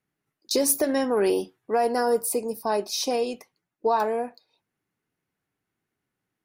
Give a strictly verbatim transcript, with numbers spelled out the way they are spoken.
Just a memory. Right now it signified shade, water.